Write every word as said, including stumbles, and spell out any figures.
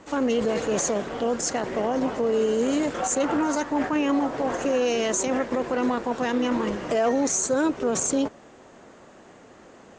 Família que são todos católicos e sempre nós acompanhamos, porque sempre procuramos acompanhar minha mãe. É um santo assim